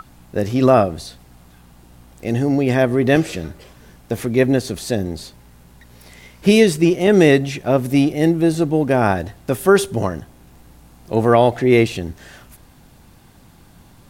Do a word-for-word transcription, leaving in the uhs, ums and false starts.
that he loves, in whom we have redemption, the forgiveness of sins. He is the image of the invisible God, the firstborn over all creation.